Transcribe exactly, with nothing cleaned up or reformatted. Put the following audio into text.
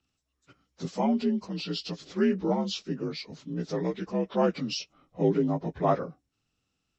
The fountain consists of three bronze figures of mythological Tritons holding up a platter.